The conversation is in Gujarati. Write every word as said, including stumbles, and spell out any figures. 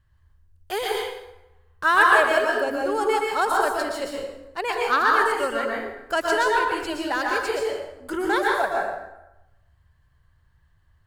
આ ટેબલ ગંદુ અને અસ્વચ્છ છે અને આ રેસ્ટોરન્ટ કચરાપેટી જેવી લાગે છે. ઘૃણાસ્પદ.